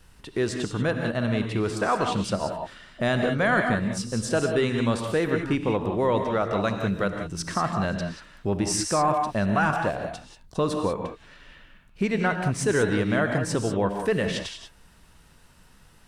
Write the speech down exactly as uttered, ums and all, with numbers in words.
is to permit an enemy to establish himself. And Americans, instead of being the most favored people of the world throughout the length and breadth of this continent, will be scoffed and laughed at." Close quote. He did not consider the American Civil War finished